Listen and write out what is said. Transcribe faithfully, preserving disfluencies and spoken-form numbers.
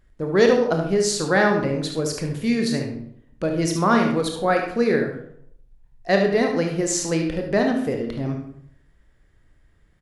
The riddle of his surroundings was confusing, but his mind was quite clear. Evidently, his sleep had benefited him.